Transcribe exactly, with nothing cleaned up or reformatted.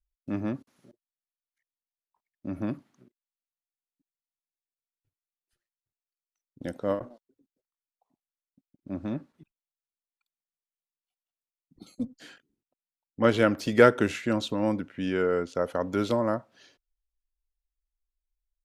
Mmh mh. Mmh mh. D'accord. Mmh mh. Moi, j'ai un petit gars que je suis en ce moment depuis, heu, ça va faire deux ans là.